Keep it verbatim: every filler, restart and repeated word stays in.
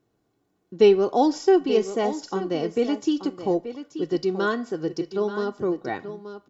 They will also be assessed on their ability to cope with the demands of a diploma program.